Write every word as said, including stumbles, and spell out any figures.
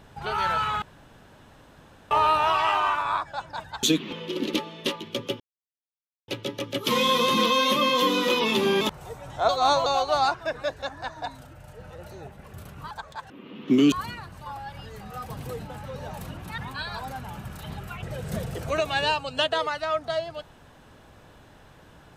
Ako, ako, ako. ఇప్పుడు మజా ముందట మజా ఉంటాయి.